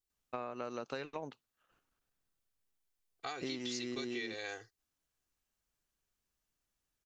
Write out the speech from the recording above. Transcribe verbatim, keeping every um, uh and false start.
la, la, la Thaïlande. Ah, ok, puis c'est quoi Et que.